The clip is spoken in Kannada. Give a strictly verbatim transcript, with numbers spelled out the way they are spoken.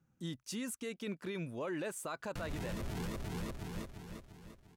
ಈ ಚೀಸ್ ಕೇಕಿನ್ ಕ್ರೀಮ್ ಒಳ್ಳೆ ಸಖತ್ತಾಗಿದೆ.